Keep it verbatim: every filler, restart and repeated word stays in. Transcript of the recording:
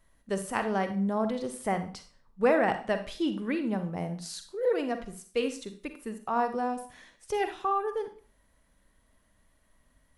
The satellite nodded assent, whereat the pea-green young man, screwing up his face to fix his eyeglass, stared harder than